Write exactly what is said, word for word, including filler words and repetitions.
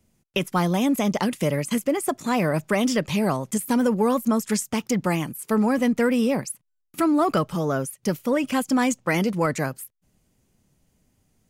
It's why Lands' End Outfitters has been a supplier of branded apparel to some of the world's most respected brands for more than thirty years. From logo polos to fully customized branded wardrobes.